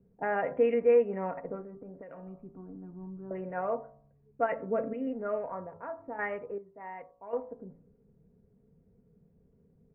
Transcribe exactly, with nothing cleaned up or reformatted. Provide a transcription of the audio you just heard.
Uh, day to day, you know, those are things that only people in the room really know. But what we know on the outside is that all of the